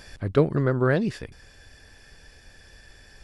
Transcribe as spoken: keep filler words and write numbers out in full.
I don't remember anything.